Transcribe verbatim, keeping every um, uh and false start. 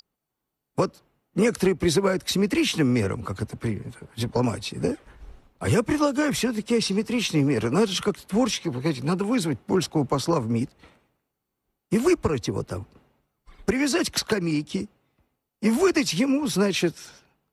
Вот некоторые призывают к симметричным мерам, как это принято в дипломатии, да? А я предлагаю все-таки асимметричные меры. Надо же как-то творчески подходить. Надо вызвать польского посла в МИД и выпороть его там, привязать к скамейке и выдать ему, значит,